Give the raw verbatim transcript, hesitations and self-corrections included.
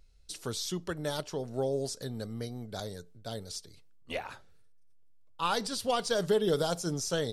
for supernatural roles in the Ming Dynasty. Yeah. I just watched that video. That's insane.